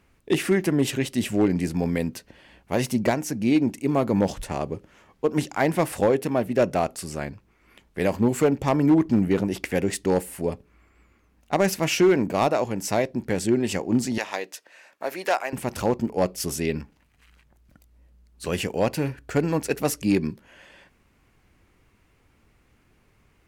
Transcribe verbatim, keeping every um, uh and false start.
Ich fühlte mich richtig wohl in diesem Moment, weil ich die ganze Gegend immer gemocht habe und mich einfach freute, mal wieder da zu sein. Wenn auch nur für ein paar Minuten, während ich quer durchs Dorf fuhr. Aber es war schön, gerade auch in Zeiten persönlicher Unsicherheit, mal wieder einen vertrauten Ort zu sehen. Solche Orte können uns etwas geben.